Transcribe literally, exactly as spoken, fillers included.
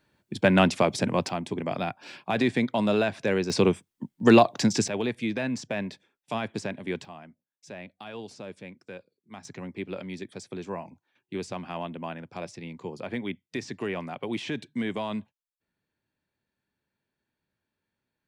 We spend ninety-five percent of our time talking about that. I do think on the left, there is a sort of reluctance to say, well, if you then spend five percent of your time saying, I also think that massacring people at a music festival is wrong, you are somehow undermining the Palestinian cause. I think we disagree on that, but we should move on.